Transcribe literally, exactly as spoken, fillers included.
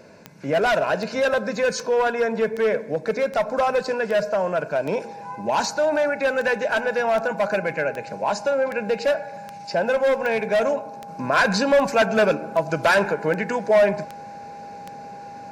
ఎలా రాజకీయ లబ్ధి చేర్చుకోవాలి అని చెప్పి ఒకటే తప్పుడు ఆలోచనలు చేస్తా ఉన్నారు. కానీ వాస్తవం ఏమిటి అన్నది అన్నదే మాత్రం పక్కన పెట్టాడు అధ్యక్ష. వాస్తవం ఏమిటి అధ్యక్ష, చంద్రబాబు నాయుడు గారు maximum flood level of the bank twenty two point